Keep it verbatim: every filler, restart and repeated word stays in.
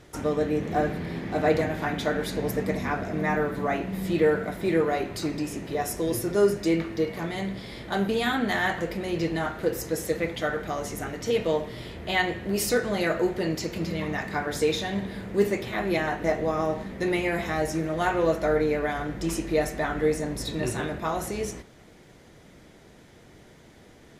Of, of identifying charter schools that could have a matter of right feeder a feeder right to D C P S schools. So those did did come in. Um, beyond that, the committee did not put specific charter policies on the table, and we certainly are open to continuing that conversation with the caveat that while the mayor has unilateral authority around D C P S boundaries and student assignment mm-hmm. policies,